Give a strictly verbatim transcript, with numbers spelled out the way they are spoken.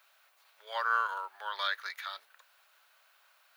water or more likely con